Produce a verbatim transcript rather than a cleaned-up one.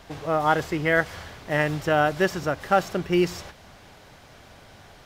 uh, Odyssey here, and uh, this is a custom piece.